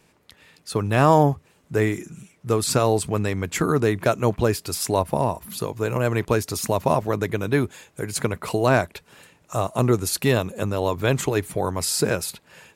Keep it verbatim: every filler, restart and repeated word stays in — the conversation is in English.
So now they those cells, when they mature, they've got no place to slough off. So if they don't have any place to slough off, what are they going to do? They're just going to collect uh, under the skin, and they'll eventually form a cyst.